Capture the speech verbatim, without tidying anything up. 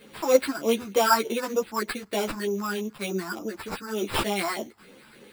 unfortunately he died even before two thousand one came out, which is really sad.